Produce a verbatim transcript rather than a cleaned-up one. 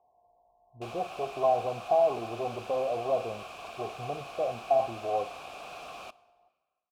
The district lies entirely within the Borough of Reading, with Minster and Abbey wards.